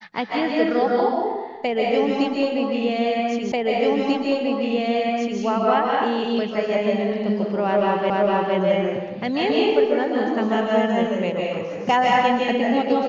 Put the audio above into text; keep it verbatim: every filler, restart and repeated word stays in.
Aquí es rojo, pero yo un tiempo viví en Chi- pero yo un tiempo viví en Chihuahua y pues allá también me tocó probarlo, probarlo verde. A mí en lo personal me gusta más verde, pero pues cada quien, ¿a ti cómo te gusta?